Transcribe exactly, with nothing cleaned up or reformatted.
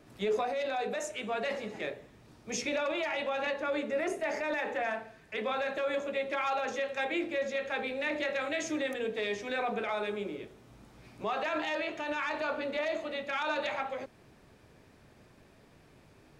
يخوهي لاي بس عبادتي تكر مشكلة عبادتوي درست خلته عبادتوي خدي تعالى جي قبيل كر جي قبيل نكته ونشولي منو تيه شولي رب العالمين ما دام اوي قناعته بندهي خدي تعالى دي حق